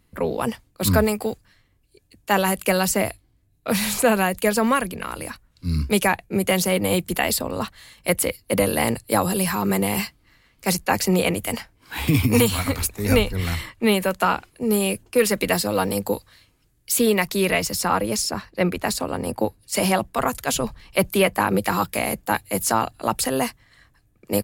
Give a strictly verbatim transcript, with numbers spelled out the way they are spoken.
ruoan, koska mm. niin kuin tällä hetkellä se, tällä hetkellä se on marginaalia, mm. mikä, miten se ei, ei pitäisi olla, että se edelleen jauhelihaa menee käsittääkseni eniten. niin, varmasti, joo, niin, kyllä. Niin, tota, niin kyllä se pitäisi olla niin kuin siinä kiireisessä arjessa, sen pitäisi olla niin kuin se helppo ratkaisu, että tietää mitä hakee, että, että saa lapselle niin